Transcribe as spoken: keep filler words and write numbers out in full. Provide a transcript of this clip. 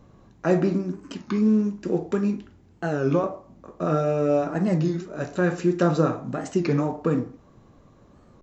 I've been keeping to open it a lot uh I mean I give I try a few times ah but still cannot open